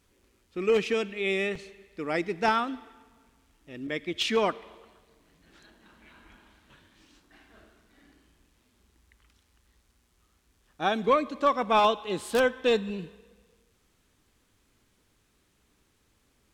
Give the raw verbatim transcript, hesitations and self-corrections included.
Solution is to write it down and make it short. I'm going to talk about a certain